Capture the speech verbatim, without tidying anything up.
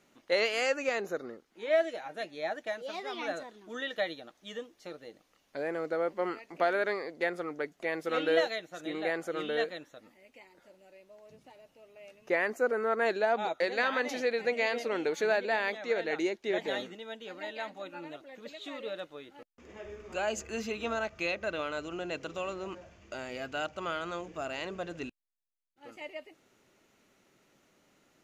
ഏത് ക്യാൻസറിന് ഏത് അതെ ഏത് ക്യാൻസർ ഉള്ളിൽ കഴിക്കണം. ഇതും ചെറുതേനും അതെ. ഇപ്പം പലതരം ക്യാൻസർ ഉണ്ട്. ബ്ലഡ് ക്യാൻസർ ഉണ്ട്, സ്കിൻ ക്യാൻസർ ഉണ്ട്. ക്യാൻസർ എന്ന് പറഞ്ഞാൽ എല്ലാ എല്ലാ മനുഷ്യ ശരീരത്തിലും ക്യാൻസർ ഉണ്ട്. പക്ഷെ അതെല്ലാം ആക്റ്റീവ് അല്ല, ഡിആക്റ്റീവ് ആണ്. ഇതിനു വേണ്ടി എവിടെയെല്ലാം പോയിട്ടുണ്ട്, തൃശ്ശൂർ വരെ പോയിട്ടുണ്ട്. ഗായ്സ് ഇത് ശരിക്കും പറഞ്ഞാൽ കേട്ടറിവാണ്. അതുകൊണ്ട് തന്നെ എത്രത്തോളം ഇതും യഥാർത്ഥമാണെന്ന് നമുക്ക് പറയാനും പറ്റത്തില്ല.